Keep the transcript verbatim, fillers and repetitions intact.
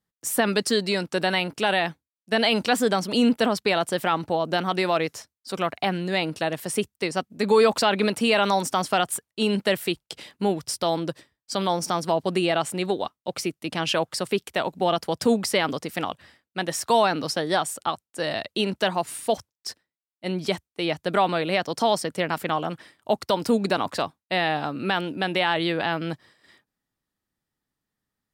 Sen betyder ju inte den enklare, den enkla sidan som Inter har spelat sig fram på, den hade ju varit såklart ännu enklare för City. Så att det går ju också att argumentera någonstans för att Inter fick motstånd som någonstans var på deras nivå. Och City kanske också fick det och båda två tog sig ändå till final. Men det ska ändå sägas att eh, Inter har fått en jätte, jättebra möjlighet att ta sig till den här finalen. Och de tog den också. Eh, men, men det är ju en...